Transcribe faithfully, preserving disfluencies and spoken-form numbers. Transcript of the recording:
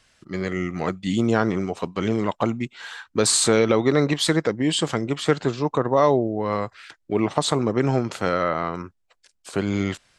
من المؤديين يعني المفضلين لقلبي. بس لو جينا نجيب سيرة أبي يوسف هنجيب سيرة الجوكر بقى و... واللي حصل ما بينهم في في ال...